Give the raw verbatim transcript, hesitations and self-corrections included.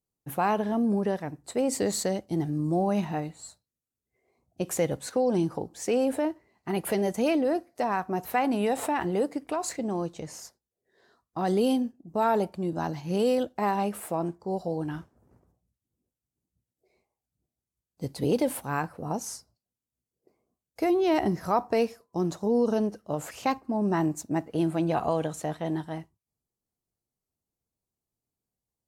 vader en moeder en twee zussen in een mooi huis. Ik zit op school in groep zeven en ik vind het heel leuk daar met fijne juffen en leuke klasgenootjes. Alleen baal ik nu wel heel erg van corona. De tweede vraag was: kun je een grappig, ontroerend of gek moment met een van je ouders herinneren?